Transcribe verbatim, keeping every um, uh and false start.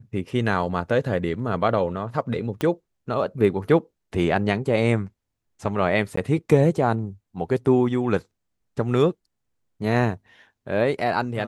Thì khi nào mà tới thời điểm mà bắt đầu nó thấp điểm một chút, nó ít việc một chút, thì anh nhắn cho em, xong rồi em sẽ thiết kế cho anh một cái tour du lịch trong nước nha. Đấy, a- anh thì anh